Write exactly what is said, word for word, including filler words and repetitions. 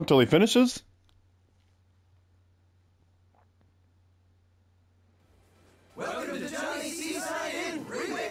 until he finishes?